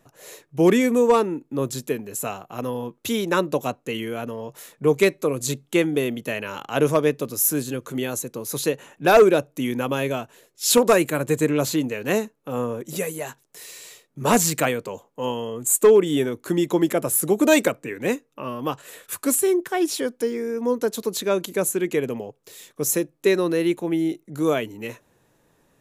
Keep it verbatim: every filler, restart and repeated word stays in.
ボリュームワンの時点でさ、あの P なんとかっていうあのロケットの実験名みたいなアルファベットと数字の組み合わせと、そしてラウラっていう名前が初代から出てるらしいんだよね。うん、いやいやマジかよと、うん、ストーリーへの組み込み方すごくないかっていうね。あ、まあ伏線回収っていうものとはちょっと違う気がするけれども、設定の練り込み具合にね